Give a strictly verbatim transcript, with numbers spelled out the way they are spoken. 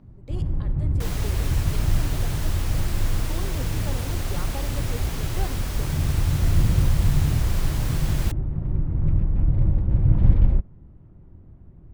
అంటే అర్థం చేసుకోవడం ఎంతంత కష్టం. స్కూల్ వ్యక్తిగతంగా వ్యాపారంగా చేస్తున్నట్టు అనిపిస్తుంది.